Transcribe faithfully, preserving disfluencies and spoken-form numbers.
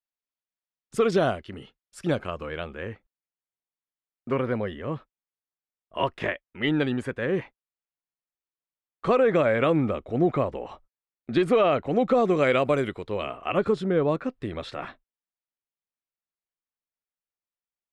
それじゃあ君、好きなカードを選んで。どれでもいいよ。オッケー、みんなに見せて。彼が選んだこのカード。実はこのカードが選ばれることはあらかじめ分かっていました。